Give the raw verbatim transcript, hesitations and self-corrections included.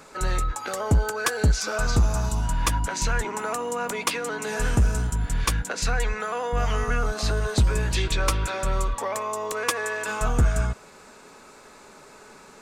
That's how you know I be killing it. That's how you know I'm the realest in this bitch. Teach them how to roll it out.